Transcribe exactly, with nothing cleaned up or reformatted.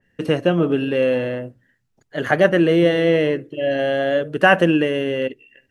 بتهتم بال الحاجات اللي هي ايه، انت بتاعت